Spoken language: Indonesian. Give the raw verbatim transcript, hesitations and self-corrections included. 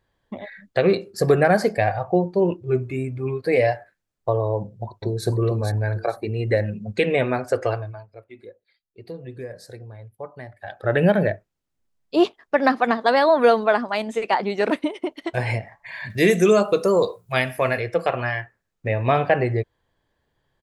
Mm-mm. Tapi sebenarnya sih Kak, aku tuh lebih dulu tuh ya, kalau waktu sebelum main Minecraft ini dan mungkin memang setelah main Minecraft juga, itu juga sering main Fortnite Kak. Pernah dengar nggak? Ih, pernah pernah, tapi aku belum pernah main sih Kak, jujur. Ah, ya. Jadi dulu aku tuh main Fortnite itu karena memang kan dijaga.